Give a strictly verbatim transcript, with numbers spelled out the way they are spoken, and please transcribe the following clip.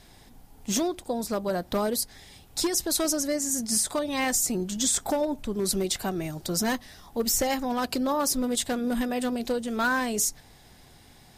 junto com os laboratórios, que as pessoas às vezes desconhecem, de desconto nos medicamentos, né? Observam lá que, nossa, meu medicamento, meu remédio aumentou demais.